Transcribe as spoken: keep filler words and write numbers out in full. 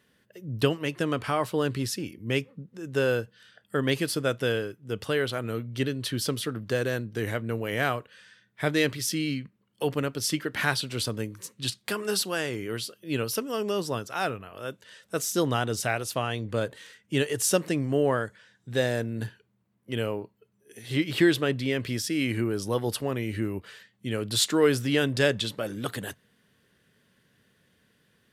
don't make them a powerful N P C. Make the, or make it so that the, the players, I don't know, get into some sort of dead end. They have no way out. Have the N P C open up a secret passage or something. Just come this way, or, you know, something along those lines. I don't know. That that's still not as satisfying, but you know, it's something more than, you know, he, here's my D M P C who is level twenty, who, you know, destroys the undead just by looking at